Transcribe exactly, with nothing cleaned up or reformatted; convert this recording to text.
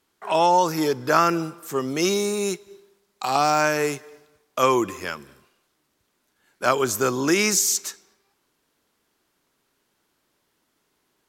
All he had done for me, I owed him. That was the least